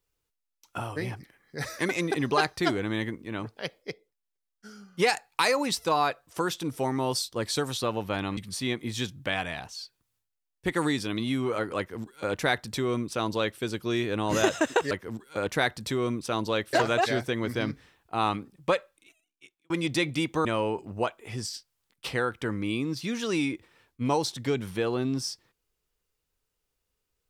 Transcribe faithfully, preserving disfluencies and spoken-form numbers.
Oh, yeah. and, and, and you're black too. And I mean, I can, you know. Right. Yeah, I always thought, first and foremost, like surface level Venom, you can see him, he's just badass. Pick a reason. I mean, you are like attracted to him, sounds like physically and all that. Like attracted to him, sounds like. So that's yeah. your thing with mm-hmm. him. Um, but when you dig deeper, you know what his character means. Usually, most good villains